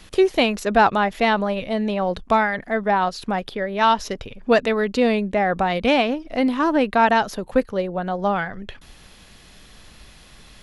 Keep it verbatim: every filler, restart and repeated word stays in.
Two things about my family in the old barn aroused my curiosity: what they were doing there by day, and how they got out so quickly when alarmed.